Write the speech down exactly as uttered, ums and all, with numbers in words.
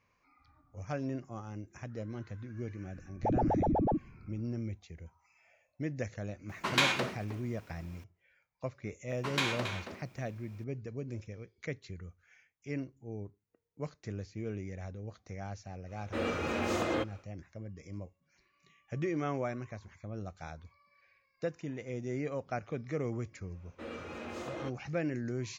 oo hal nin oo aan hadda maanta ugu yimaado aan garanayo midna ma jiro midda kale maxkamadda waxa lagu yaqaanay qofkii eedayn loo haysto xataa hadduu dibadda waddanka ka jiro in uu waqti la siiyo la yiraahdo waqtigaas laga rabaa inaad maxkamadda imo hadduu imaan waayo markaas maxkamad la qaado dadkii la eedeeyay oo qaarkood garooba joogo oo waxbana loo